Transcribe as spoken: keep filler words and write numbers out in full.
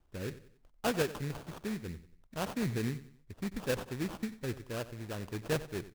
So, I wrote to Mister Stephen, asking him if he possessed a recent photograph of his uncle Jeffrey.